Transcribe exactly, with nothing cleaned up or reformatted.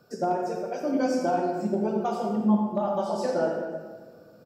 Cidade, através da universidade, desenvolver a educação na, na, na sociedade.